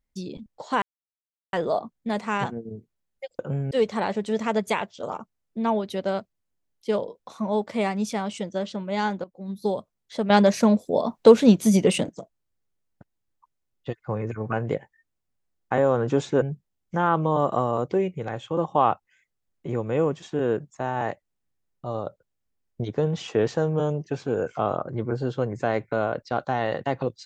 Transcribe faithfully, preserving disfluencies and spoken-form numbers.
己快乐，那他、嗯、对于他来说就是他的价值了。那我觉得就很 OK 啊，你想要选择什么样的工作，什么样的生活，都是你自己的选择。就同意这个观点。还有呢，就是那么呃，对于你来说的话，有没有就是在呃，你跟学生们就是呃，你不是说你在一个教带代课的